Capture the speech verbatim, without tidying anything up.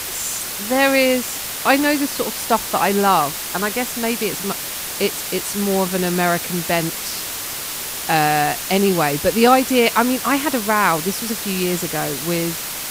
there is, I know the sort of stuff that I love, and I guess maybe it's it's it's more of an American bent uh, anyway. But the idea, I mean, I had a row, this was a few years ago, with